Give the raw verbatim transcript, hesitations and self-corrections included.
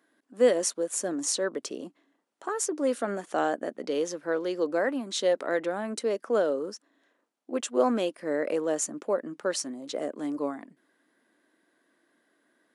This with some acerbity, possibly from the thought that the days of her legal guardianship are drawing to a close, which will make her a less important personage at Llangorren.